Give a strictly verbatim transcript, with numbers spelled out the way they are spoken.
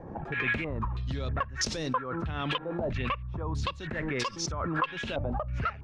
To begin, you're about to spend your time with a legend. Shows since a decade, starting with the seven.